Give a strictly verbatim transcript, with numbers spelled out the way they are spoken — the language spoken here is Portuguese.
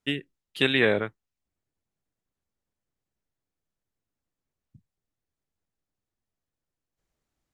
que, que ele era.